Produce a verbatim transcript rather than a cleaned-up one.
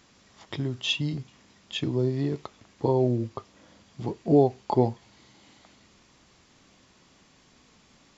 включи человек паук в окко